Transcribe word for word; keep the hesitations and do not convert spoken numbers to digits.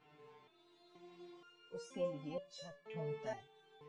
उसके लिए छत ढूंढता है।